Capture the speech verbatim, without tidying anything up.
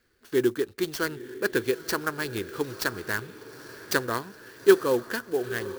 về điều kiện kinh doanh đã thực hiện trong năm hai nghìn không trăm mười tám. Trong đó, yêu cầu các bộ ngành